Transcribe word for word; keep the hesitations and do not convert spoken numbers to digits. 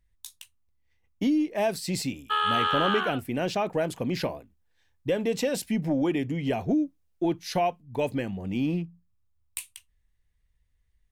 E F C C na Economic and Financial Crimes Commission. Them dey chase people where they do yahoo or chop government money.